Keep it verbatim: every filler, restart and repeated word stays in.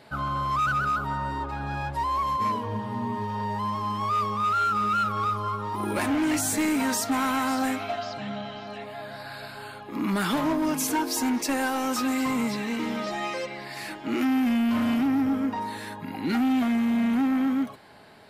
When I see you smiling, my whole world stops and tells me mm-hmm. Mm-hmm.